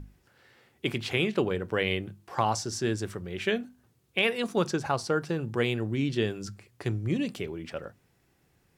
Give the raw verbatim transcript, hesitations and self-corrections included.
It can change the way the brain processes information and influences how certain brain regions communicate with each other.